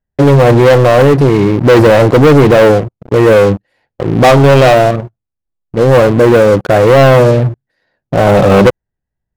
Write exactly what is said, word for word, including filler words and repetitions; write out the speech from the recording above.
Nhưng mà như em nói thì bây giờ em có biết gì đâu. Bây giờ bao nhiêu là đúng rồi, bây giờ cái uh, ở đây